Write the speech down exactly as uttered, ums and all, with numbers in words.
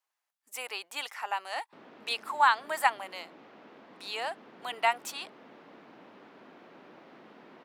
जेरै डिल खालामो बेखौ आं मोजां मोनो। बियो मोनदांथि